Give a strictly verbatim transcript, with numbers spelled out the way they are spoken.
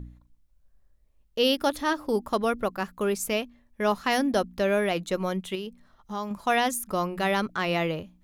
এই কথা সুখবৰ প্ৰকাশ কৰিছে ৰসায়ন দপ্তৰৰ ৰাজ্যমন্ত্ৰী হংসৰাজ গংগাৰাম আয়াৰে।